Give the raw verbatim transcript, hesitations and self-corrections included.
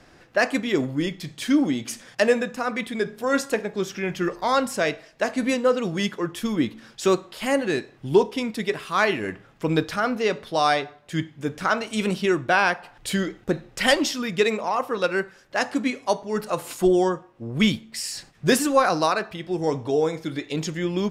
That could be a week to two weeks. And in the time between the first technical screen interview on site, that could be another week or two weeks. So a candidate looking to get hired, from the time they apply to the time they even hear back to potentially getting the offer letter, that could be upwards of four weeks. This is why a lot of people who are going through the interview loop